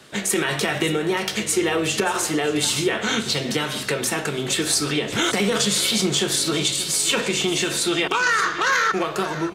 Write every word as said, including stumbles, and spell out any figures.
C'est ma cave démoniaque, c'est là où je dors, c'est là où je vis. J'aime bien vivre comme ça, comme une chauve-souris. D'ailleurs, je suis une chauve-souris, je suis sûr que je suis une chauve-souris. Ou un corbeau.